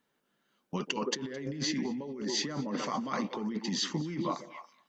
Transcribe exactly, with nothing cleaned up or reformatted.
O to'atele ai nisi ua maua le siama o le whaamai committees fuiwa.